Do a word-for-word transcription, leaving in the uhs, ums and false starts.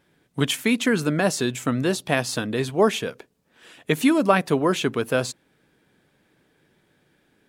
which features the message from this past Sunday's worship. If you would like to worship with us,